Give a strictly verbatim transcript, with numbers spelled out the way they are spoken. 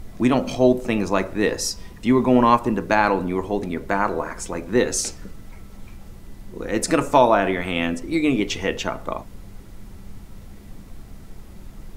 We don't hold things like this. If you were going off into battle and you were holding your battle axe like this, it's gonna fall out of your hands. You're gonna get your head chopped off.